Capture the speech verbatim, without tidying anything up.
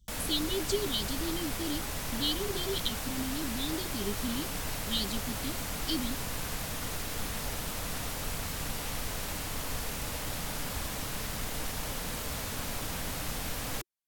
ସାମ୍ରାଜ୍ୟ ରାଜଧାନୀ ଉପରେ ବାରମ୍ବାର ଆକ୍ରମଣ ବନ୍ଦ କରିଥିଲେ ରାଜପୁତ ଏବଂ